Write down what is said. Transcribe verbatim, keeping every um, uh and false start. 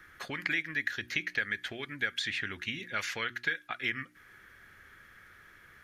Grundlegende Kritik der Methoden der Psychologie erfolgte im